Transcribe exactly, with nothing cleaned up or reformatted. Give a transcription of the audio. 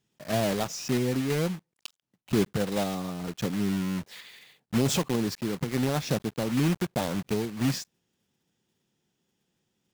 è la serie che per la... cioè, mh, non so come descriverlo, perché mi ha lasciato talmente tanto, visto